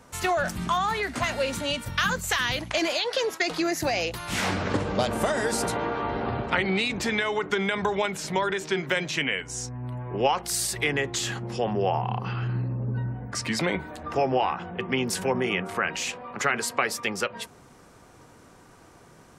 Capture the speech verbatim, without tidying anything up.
Store all your cut waste needs outside in an inconspicuous way. But first, I need to know what the number one smartest invention is. What's in it pour moi? Excuse me? Pour moi. It means for me in French. I'm trying to spice things up.